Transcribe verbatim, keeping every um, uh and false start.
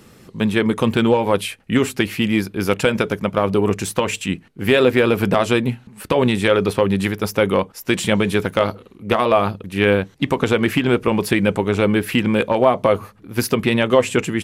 Będziemy kontynuować już w tej chwili zaczęte tak naprawdę uroczystości. Wiele, wiele wydarzeń. W tą niedzielę, dosłownie dziewiętnastego stycznia, będzie taka gala, gdzie i pokażemy filmy promocyjne, pokażemy filmy o łapach, wystąpienia gości oczywiście